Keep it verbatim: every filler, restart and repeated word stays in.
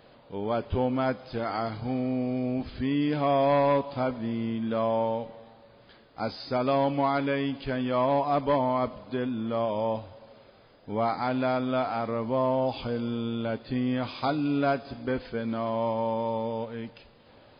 و تمتعه فیها طویلا. السلام علیک یا ابا عبدالله و علی الارواح التي حلت بفنائک.